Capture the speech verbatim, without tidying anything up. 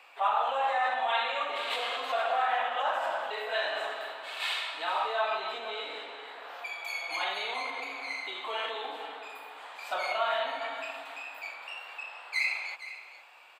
Formula क्या है, minute equal to सत्रह एम प्लस डिफरेंस। यहाँ पे आप लिखेंगे माइन्यूट इक्वल टू सत्रह एम